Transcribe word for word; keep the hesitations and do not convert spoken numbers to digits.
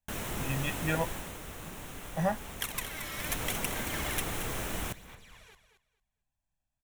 Mi, mi, mi hermano... Ajá.